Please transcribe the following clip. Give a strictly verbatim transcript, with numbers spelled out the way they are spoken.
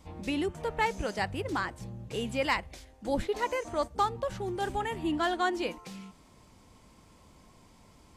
বিলুপ্তপ্রায় প্রজাতির মাছ। এই জেলার বসিরহাটের প্রত্যন্ত সুন্দরবনের হিঙ্গলগঞ্জের